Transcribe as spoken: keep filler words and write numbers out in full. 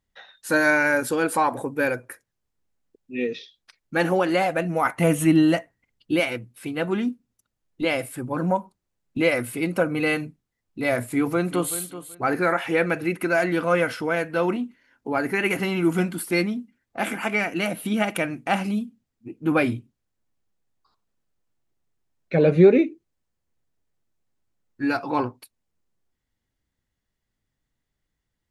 س- سؤال صعب، خد بالك. ماشي. من هو اللاعب المعتزل؟ لعب في نابولي، لعب في بارما، لعب في انتر ميلان، لعب في يوفنتوس، وبعد كده راح ريال مدريد كده، قال لي غير شويه الدوري، وبعد كده رجع تاني ليوفنتوس تاني. اخر حاجه لعب فيها كان اهلي دبي. كالافيوري. لا غلط.